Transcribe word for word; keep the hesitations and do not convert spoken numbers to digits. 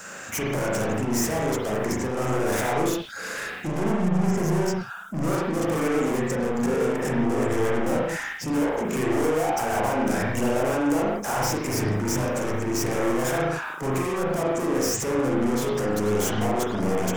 son para tranquilizarlos, para que estén más relajados. Y bueno, muchas veces no es ponerlo directamente en una banda, sino que vuelva a la banda. Y la banda hace que se empiece a tranquilizar, a relajar, porque hay una parte del sistema nervioso, tanto de los humanos como de las